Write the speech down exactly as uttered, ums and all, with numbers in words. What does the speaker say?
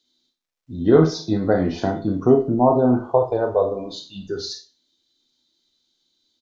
Yurt's invention improved modern hot air balloons into ski.